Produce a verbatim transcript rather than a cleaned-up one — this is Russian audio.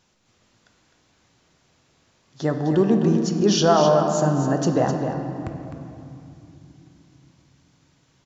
Я буду любить и жаловаться на тебя.